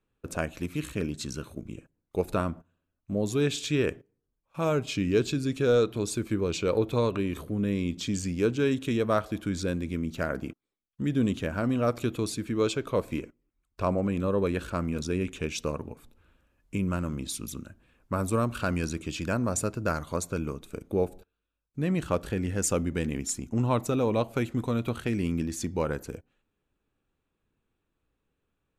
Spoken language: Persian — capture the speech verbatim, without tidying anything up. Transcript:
تکلیفی خیلی چیز خوبیه. گفتم موضوعش چیه؟ هرچی، یه چیزی که توصیفی باشه، اتاقی، خونه‌ای، چیزی، یه جایی که یه وقتی توی زندگی می‌کردی. میدونی که همینقدر که توصیفی باشه کافیه. تمام اینا رو با یه خمیازه کشدار گفت. این منو میسوزونه. منظورم خمیازه کشیدن وسط درخواست لطفه. گفت نمیخواد خیلی حسابی بنویسی. اون هارتزل اولاق فکر میکنه تو خیلی انگلیسی بارته.